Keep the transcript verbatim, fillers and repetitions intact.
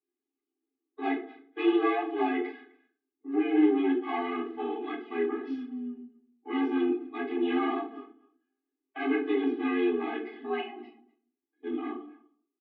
Like, they have, like, really, really powerful, like, flavors. Mm-hmm. Whereas in, like, in Europe, everything is very, like... bland. You know.